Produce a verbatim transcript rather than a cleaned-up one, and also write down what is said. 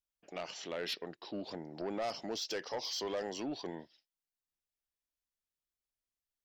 nach Fleisch und Kuchen. Wonach muss der Koch so lang suchen?